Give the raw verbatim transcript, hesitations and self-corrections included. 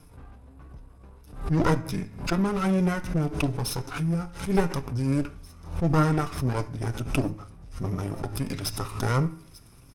يؤدي كمان عينات من التربة السطحية إلى تقدير مبالغ في مغذيات التربة، مما يؤدي إلى استخدام